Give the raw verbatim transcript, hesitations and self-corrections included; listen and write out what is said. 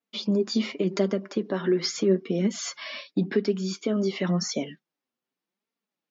définitif est adapté par le C E P S, il peut exister un différentiel.